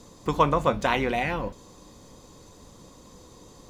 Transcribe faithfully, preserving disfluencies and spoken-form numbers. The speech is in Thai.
ทุกคนต้องสนใจอยู่แล้ว